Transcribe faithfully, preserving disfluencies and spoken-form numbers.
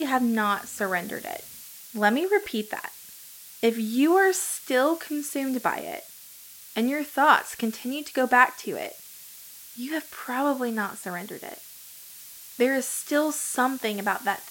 you have not surrendered it. Let me repeat that. If you are still consumed by it, and your thoughts continue to go back to it, you have probably not surrendered it. There is still something about that